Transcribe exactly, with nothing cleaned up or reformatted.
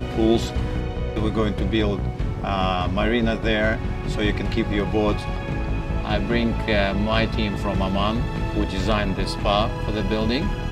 pools. We're going to build a marina there so you can keep your boats. I bring uh, my team from Amman who designed this spa for the building.